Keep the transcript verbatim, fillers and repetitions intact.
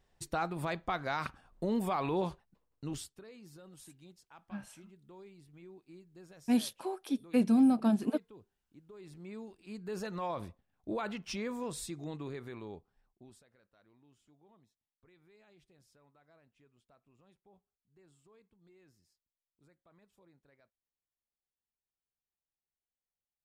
O Estado vai pagar um valor nos três anos seguintes a partir de dois mil e dezessete. 飛行機ってどんな感じ? E dois mil e dezenove. O aditivo, segundo revelou o secretário Lúcio Gomes, prevê a extensão da garantia dos tatuzões por dezoito meses. Os equipamentos foram entregues